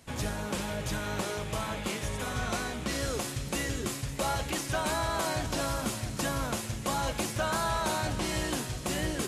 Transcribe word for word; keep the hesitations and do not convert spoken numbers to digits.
जहाँ जहाँ पाकिस्तान दिल दिल पाकिस्तान, जहाँ जहाँ पाकिस्तान दिल दिल